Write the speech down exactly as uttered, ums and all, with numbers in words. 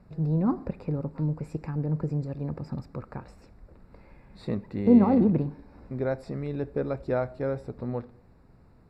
giardino, perché loro comunque si cambiano, così in giardino possono sporcarsi. Senti, e no ai libri. Grazie mille per la chiacchiera, è stato molto